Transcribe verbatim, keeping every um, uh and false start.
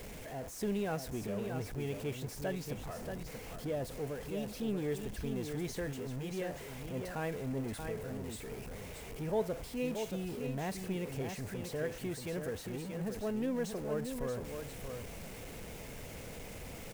at SUNY Oswego in the Communication Studies Department. He has over eighteen years between his research in media and time in the newspaper industry. He holds a P H D in mass communication from Syracuse University and has won numerous awards for